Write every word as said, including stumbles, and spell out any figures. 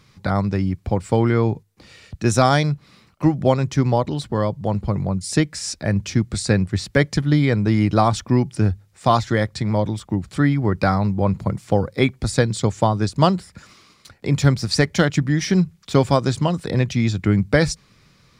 Down the portfolio design, Group one and two models were up one point one six and two percent respectively, and the last group, the fast-reacting models, Group three, were down one point four eight percent so far this month. In terms of sector attribution, so far this month, energies are doing best.